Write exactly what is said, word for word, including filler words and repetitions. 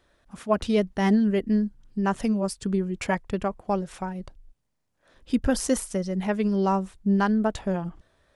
Of what he had then written, nothing was to be retracted or qualified. He persisted in having loved none but her,